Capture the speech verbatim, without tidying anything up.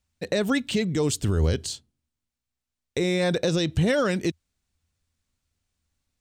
Every kid goes through it. And as a parent, it